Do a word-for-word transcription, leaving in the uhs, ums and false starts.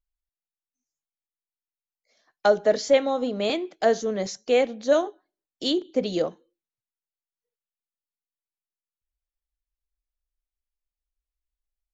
El tercer moviment és un scherzo i trio.